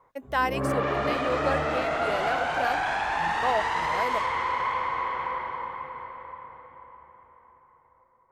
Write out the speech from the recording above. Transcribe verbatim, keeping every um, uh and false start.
तें तारीख सोंपिल्लें योगर्ट पेय पियेल्या उपरांत म्हाका ओंकूंक आयलें.